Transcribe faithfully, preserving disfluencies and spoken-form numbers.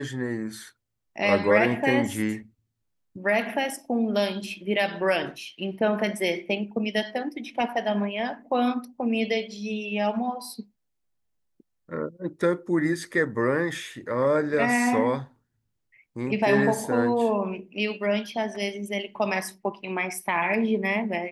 imaginei isso. É Agora eu breakfast, entendi. breakfast com lunch vira brunch. Então, quer dizer, tem comida tanto de café da manhã quanto comida de almoço. Ah, então é por isso que é brunch. Olha É, só, e vai um interessante. pouco. E o brunch, às vezes, ele começa um pouquinho mais tarde, né?